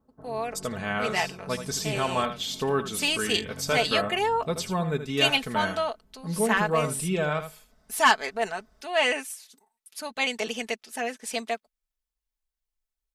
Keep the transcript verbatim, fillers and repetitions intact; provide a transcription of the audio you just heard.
por custom has, cuidarlos. Like to see eh, how much storage is sí, free, sí. et cetera. O sea, yo creo Let's run the D F que en el command. Fondo tú I'm going sabes, to run D F. Sabes, bueno, tú eres súper inteligente, tú sabes que siempre